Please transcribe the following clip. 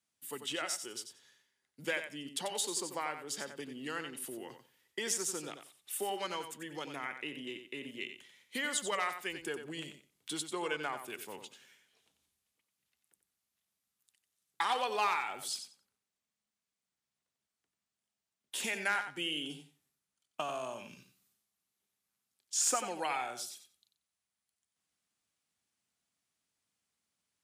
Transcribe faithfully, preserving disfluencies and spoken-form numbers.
for justice that the Tulsa survivors have been yearning for. Is this enough? four one zero, three one nine, eight eight eight eight. Here's what I think that we, just throw it out there, folks. Our lives cannot be um, summarized